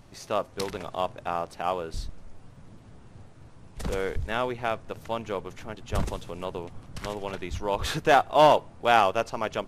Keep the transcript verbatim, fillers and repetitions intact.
we start building up our towers. So now we have the fun job of trying to jump onto another another one of these rocks without... Oh, wow, that time I jumped